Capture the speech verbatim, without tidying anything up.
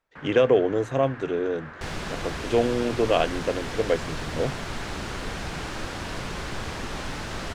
일하러 오는 사람들은 약간 그 정도는 아니다는 그런 말씀이신가요?